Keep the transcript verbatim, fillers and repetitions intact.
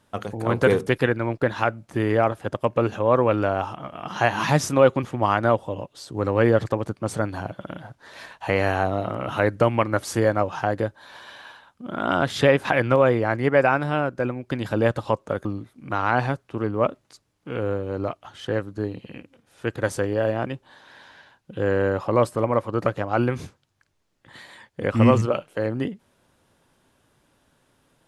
وانت اوكي. تفتكر ان ممكن حد يعرف يتقبل الحوار، ولا ح- حاسس ان هو يكون في معاناة وخلاص، ولو هي ارتبطت مثلا ه- هي هيتدمر نفسيا او حاجة؟ آه، شايف ح- ان هو يعني يبعد عنها، ده اللي ممكن يخليها تخطى، لكن معاها طول الوقت أه لا، شايف دي فكرة سيئة يعني. أه خلاص، طالما رفضتك يا معلم، أه خلاص امم. بقى، فاهمني؟